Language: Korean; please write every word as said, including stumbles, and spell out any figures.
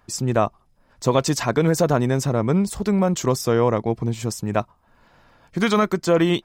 있습니다. 저같이 작은 회사 다니는 사람은 소득만 줄었어요 라고 보내주셨습니다. 휴대전화 끝자리